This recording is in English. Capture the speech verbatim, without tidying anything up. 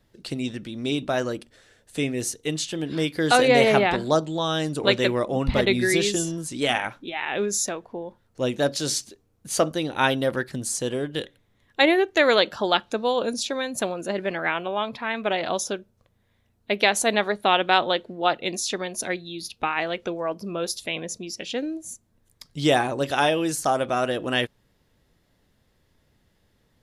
can either be made by like famous instrument makers oh, and yeah, they yeah, have yeah. bloodlines or like they the were owned pedigrees. by musicians. Yeah. Yeah, it was so cool. Like that's just something I never considered. I knew that there were like collectible instruments and ones that had been around a long time, but I also, I guess I never thought about like what instruments are used by like the world's most famous musicians. Yeah, like I always thought about it when I